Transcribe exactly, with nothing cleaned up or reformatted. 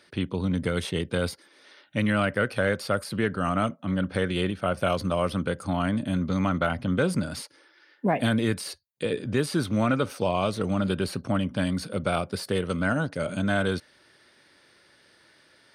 people who negotiate this. And you're like, okay, it sucks to be a grown-up. I'm going to pay the eighty-five thousand dollars in Bitcoin, and boom, I'm back in business. Right. And it's it, this is one of the flaws or one of the disappointing things about the state of America, and that is